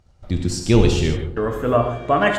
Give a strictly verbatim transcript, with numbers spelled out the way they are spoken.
due to skill issue. But next